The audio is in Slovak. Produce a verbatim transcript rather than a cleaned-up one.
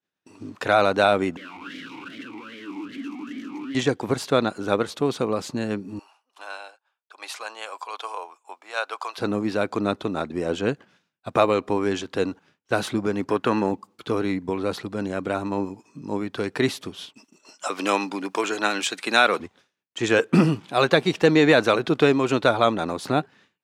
kráľa Dávida. Čiže ako vrstva za vrstvou sa vlastne to myslenie okolo toho obíja, dokonca Nový zákon na to nadviaže a Pavel povie, že ten zasľúbený potomok, ktorý bol zasľúbený Abrahamovi, to je Kristus. A v ňom budú požehnané všetky národy. Čiže, ale takých tém je viac, ale toto je možno tá hlavná nosná.